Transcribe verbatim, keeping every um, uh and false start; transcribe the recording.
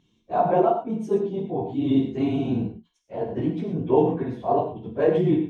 É a Bela Pizza aqui, pô, que tem é, drink em dobro que eles falam. Tu pede